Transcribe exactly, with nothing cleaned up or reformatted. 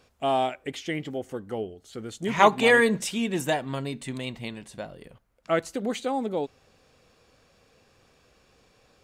uh, exchangeable for gold. So this new how guaranteed money, is that money to maintain its value? Uh, it's st- we're still in the gold.